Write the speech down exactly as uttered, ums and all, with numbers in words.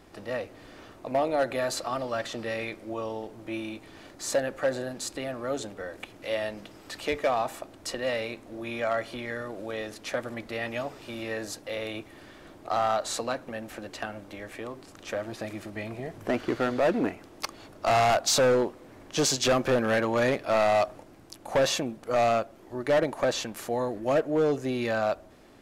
today. Among our guests on Election Day will be Senate President Stan Rosenberg. And to kick off today, we are here with Trevor McDaniel. He is a uh, selectman for the town of Deerfield. Trevor, thank you for being here. Thank you for inviting me. Uh, so just to jump in right away, uh, question uh, regarding question four, what will the uh,